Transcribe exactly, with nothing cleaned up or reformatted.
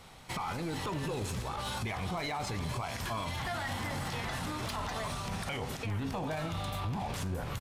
打那个冻豆腐啊，两块压成一块，嗯，这个是咸酥口味。哎呦，你的豆干很好吃啊。